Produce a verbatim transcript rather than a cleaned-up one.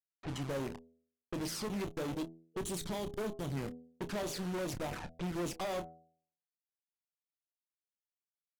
Judea, for the city of David, which is called Bethlehem, because he was the, he was of